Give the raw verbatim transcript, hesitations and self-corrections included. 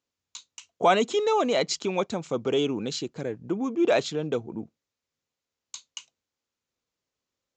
Kwanaki nawa ne a cikin watan Fabrairu na shekarar dubu biyu da ashirin da huɗu?